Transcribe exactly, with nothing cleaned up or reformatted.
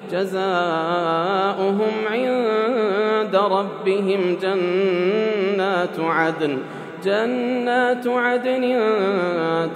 جزاؤهم عند ربهم جنات عدن جنات عدن